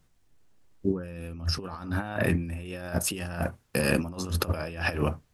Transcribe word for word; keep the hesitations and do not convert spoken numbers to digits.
ومشهور عنها إن هي فيها آه، مناظر طبيعية حلوة.